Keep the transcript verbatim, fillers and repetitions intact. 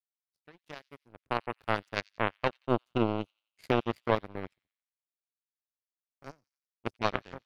Straitjackets in the proper context are helpful tools to destroy the motion. Oh. With modern day.